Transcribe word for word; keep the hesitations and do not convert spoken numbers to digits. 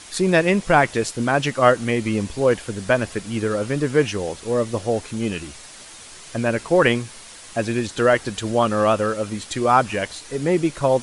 seeing that in practice the magic art may be employed for the benefit either of individuals or of the whole community, and that according as it is directed to one or other of these two objects, it may be called